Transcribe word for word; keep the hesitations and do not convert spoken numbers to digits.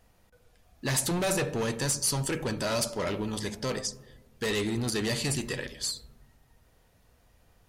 Las tumbas de poetas son frecuentadas por algunos lectores, peregrinos de viajes literarios.